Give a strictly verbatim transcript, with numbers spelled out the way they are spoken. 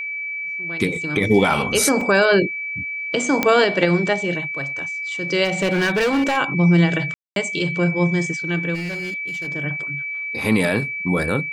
que, que Buenísimo. Es jugamos. un juego, es un juego de preguntas y respuestas. Yo te voy a hacer una pregunta, vos me la respondes y después vos me haces una pregunta a mí y yo te respondo. Genial. Bueno,